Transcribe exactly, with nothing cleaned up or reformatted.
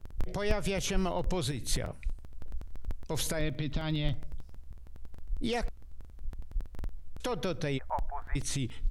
pojawia się opozycja. Powstaje pytanie, jak kto do tej opozycji